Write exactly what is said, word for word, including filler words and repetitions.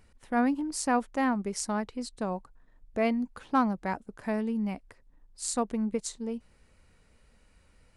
Throwing himself down beside his dog, Ben clung about the curly neck, sobbing bitterly.